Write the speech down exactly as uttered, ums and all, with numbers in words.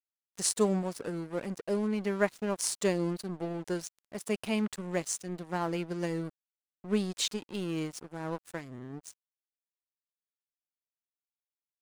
The storm was over, and only the rattle of stones and boulders, as they came to rest in the valley below, reached the ears of our friends.